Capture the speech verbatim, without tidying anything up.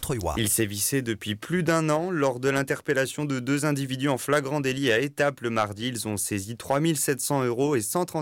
Il sévissait depuis plus d'un an. Lors de l'interpellation de deux individus en flagrant délit à Étaples le mardi, ils ont saisi trois mille sept cents euros et cent trente